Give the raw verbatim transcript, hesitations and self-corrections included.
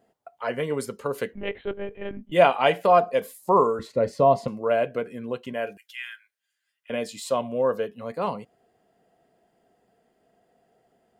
I think it was the perfect mix of it. And yeah, I thought at first I saw some red, but in looking at it again, and as you saw more of it, you're like, oh,